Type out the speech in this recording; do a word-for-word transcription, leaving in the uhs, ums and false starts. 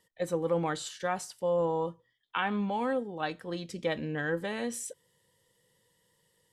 It's a little more stressful. I'm more likely to get nervous.